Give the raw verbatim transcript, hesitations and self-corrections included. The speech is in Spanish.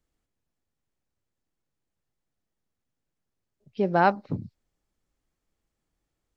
Kebab.